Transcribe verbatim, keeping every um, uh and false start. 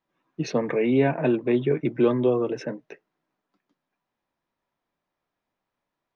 y sonreía al bello y blondo adolescente.